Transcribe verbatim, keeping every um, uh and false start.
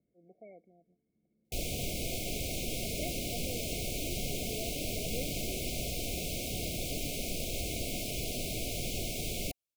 Бухает, наверное.